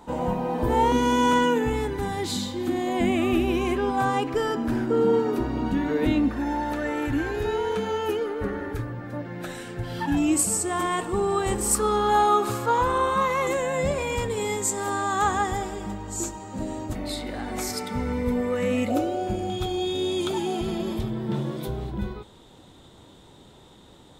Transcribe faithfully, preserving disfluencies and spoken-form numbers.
There in the shade, like a cool drink waiting, he sat with slow fire in his eyes, just waiting.